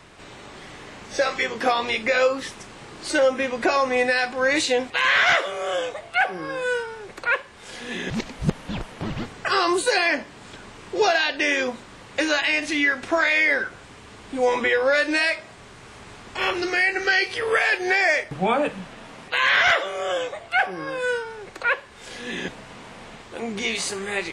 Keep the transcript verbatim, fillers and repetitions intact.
Some people call me a ghost. Some people call me an apparition. I'm saying, what I do is I answer your prayer. You want to be a redneck? I'm the man to make you redneck. What? I can give you some magic.